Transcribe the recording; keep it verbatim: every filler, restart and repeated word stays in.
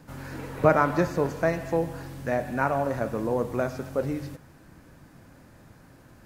But I'm just so thankful that not only has the Lord blessed us, but he's